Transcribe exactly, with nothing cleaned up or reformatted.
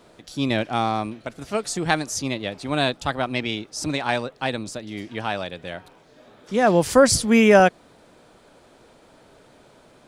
keynote, um, but for the folks who haven't seen it yet, do you want to talk about maybe some of the items that you, you highlighted there? Yeah, well, first we uh